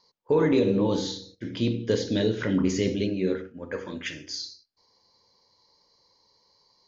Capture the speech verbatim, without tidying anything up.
Hold your nose to keep the smell from disabling your motor functions.